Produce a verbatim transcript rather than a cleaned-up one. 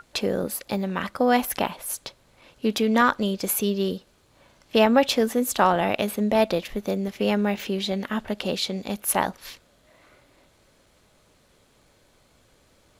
Tools in a macOS guest. You do not need a C D. VMware Tools Installer is embedded within the VMware Fusion application itself.